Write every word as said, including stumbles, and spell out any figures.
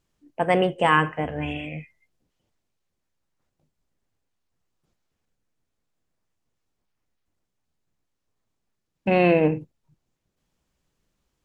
पता नहीं क्या कर रहे हैं। हम्म।